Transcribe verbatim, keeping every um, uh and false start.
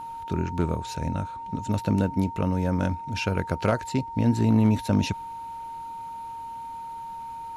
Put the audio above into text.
który już bywał w Sejnach. W następne dni planujemy szereg atrakcji. Między innymi chcemy się